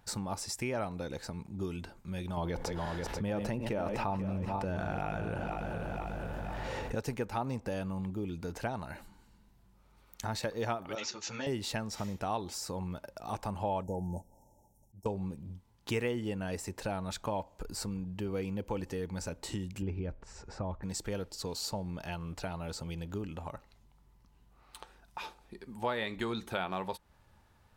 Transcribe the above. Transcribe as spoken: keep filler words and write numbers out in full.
som assisterande liksom, guld med Gnaget. Men jag tänker att han inte är... Jag tänker att han inte är någon guldtränare. Han, för mig känns han inte alls som att han har de, de grejerna i sitt tränarskap som du var inne på lite med så här tydlighetssaken i spelet så som en tränare som vinner guld har. Vad är en guldtränare?